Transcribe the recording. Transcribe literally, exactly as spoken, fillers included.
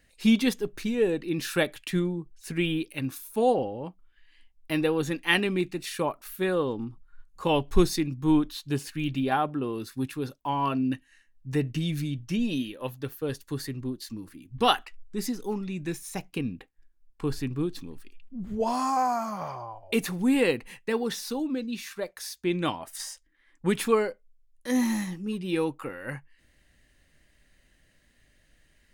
He just appeared in Shrek two, three, and four, and there was an animated short film called Puss in Boots, The Three Diablos, which was on the D V D of the first Puss in Boots movie. But this is only the second Puss in Boots movie. Wow! It's weird. There were so many Shrek spin-offs, which were uh, mediocre.